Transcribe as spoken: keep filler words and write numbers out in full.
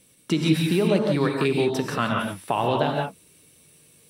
Did you feel like you were able to kind of follow that